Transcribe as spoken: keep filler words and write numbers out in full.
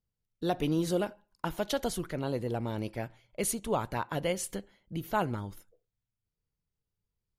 La penisola, affacciata sul canale della Manica, è situata ad est di Falmouth.